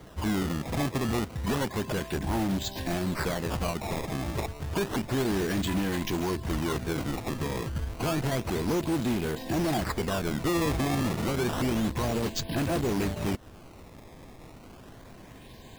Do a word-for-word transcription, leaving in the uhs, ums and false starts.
to comfortable, well-protected homes and satisfied customers. Put superior engineering to work for your business today. Contact your local dealer and ask about Enduro's line of weather sealing products and other leak